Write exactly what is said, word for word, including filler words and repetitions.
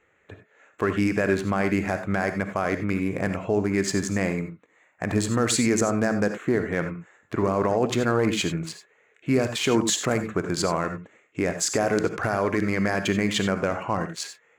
For he that is mighty hath magnified me, and holy is his name. And his mercy is on them that fear him throughout all generations. He hath showed strength with his arm. He hath scattered the proud in the imagination of their hearts.